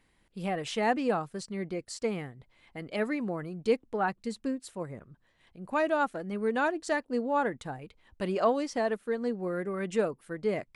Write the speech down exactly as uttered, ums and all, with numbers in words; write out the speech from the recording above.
He had a shabby office near Dick's stand, and every morning Dick blacked his boots for him. And quite often they were not exactly watertight, but he always had a friendly word or a joke for Dick.